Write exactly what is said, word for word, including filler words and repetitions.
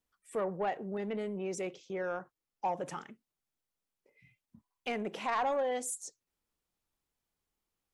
for what women in music hear all the time. And the catalyst